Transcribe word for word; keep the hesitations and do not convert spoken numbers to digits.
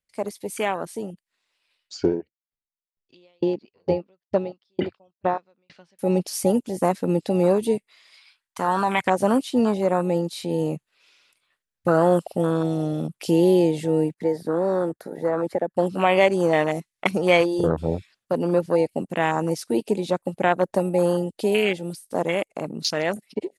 Que era especial, assim. Sei. E aí ele lembro também que ele comprava minha infância foi muito simples, né, foi muito humilde, então na minha casa não tinha geralmente pão com queijo e presunto, geralmente era pão com margarina, né. E aí, Aham. quando meu vô ia comprar Nesquik, ele já comprava também queijo, mussare eh, mussarela